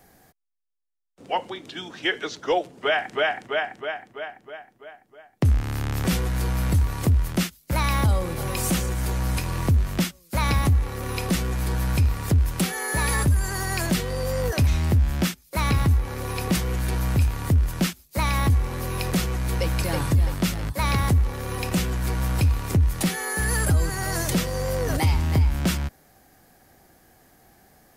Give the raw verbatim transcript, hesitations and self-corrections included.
What we do here is go back, back, back, back, back, back, back, back.